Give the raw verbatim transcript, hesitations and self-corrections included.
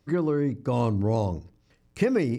regularly gone wrong. Kimmy